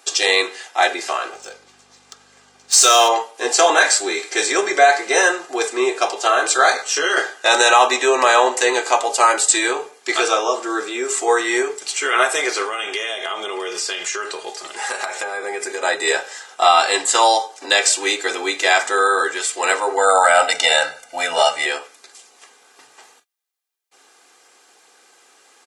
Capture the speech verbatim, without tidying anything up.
Jane, I'd be fine with it. So, until next week, because you'll be back again with me a couple times, right? Sure. And then I'll be doing my own thing a couple times too, because I love to review for you. It's true, and I think it's a running gag. I'm going to wear the same shirt the whole time. I think it's a good idea. Uh, until next week or the week after or just whenever we're around again, we love you.